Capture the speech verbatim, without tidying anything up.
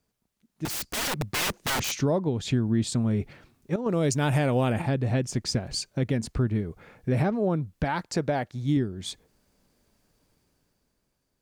despite both their struggles here recently, Illinois has not had a lot of head-to-head success against Purdue. They haven't won back-to-back years